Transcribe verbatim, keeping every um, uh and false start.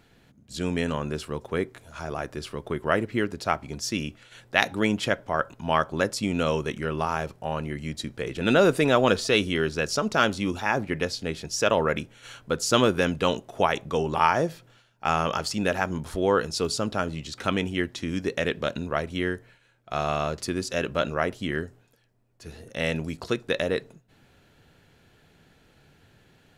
zoom in on this real quick, highlight this real quick. Right up here at the top, you can see that green check mark lets you know that you're live on your YouTube page. And another thing I want to say here is that sometimes you have your destination set already, but some of them don't quite go live. Uh, I've seen that happen before. And so sometimes you just come in here to the edit button right here, uh, to this edit button right here, to, and we click the edit.